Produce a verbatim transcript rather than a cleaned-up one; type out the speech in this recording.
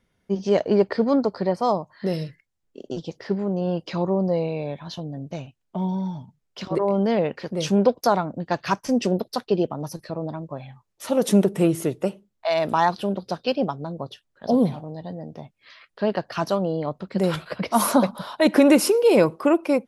이게, 이제 그분도 그래서 네. 이- 이게 그분이 결혼을 하셨는데, 어, 네, 결혼을 그 네. 중독자랑, 그러니까 같은 중독자끼리 만나서 결혼을 한 거예요. 서로 중독돼 있을 때? 예, 마약 중독자끼리 만난 거죠. 그래서 어머, 결혼을 했는데, 그러니까 가정이 어떻게 네. 돌아가겠어요? 아니, 근데 신기해요. 그렇게